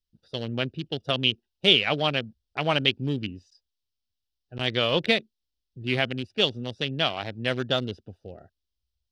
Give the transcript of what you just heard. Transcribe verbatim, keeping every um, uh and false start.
So when when people tell me, "Hey, I wanna I wanna make movies," and I go, "Okay, do you have any skills?" And they'll say, "No, I have never done this before."